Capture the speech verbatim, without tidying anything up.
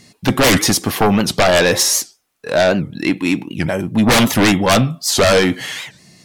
the greatest performance by Ellis. Um, it, we, you know, we won three one, so